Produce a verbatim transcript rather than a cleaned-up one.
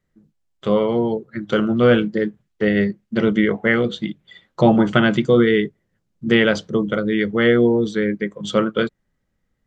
todo, en todo el mundo del- del- de, de los videojuegos y como muy fanático de, de las productoras de videojuegos, de, de consolas,